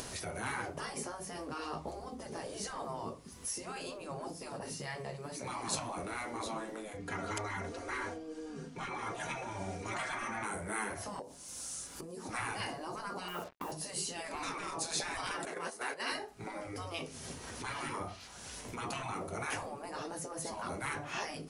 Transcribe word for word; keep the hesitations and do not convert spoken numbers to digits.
したね。だいさん戦が思ってた以上の強い意味を持つような試合になりましたね。まあそうだね、まあそういう意味から考えるとね、まあまあ日本も負けたらないよね。そう日本はね、なかなか熱い試合が熱い試合がありましたね、本当に。まあまあまあどうなるかね、今日も目が離せませんが、そうだね、はい、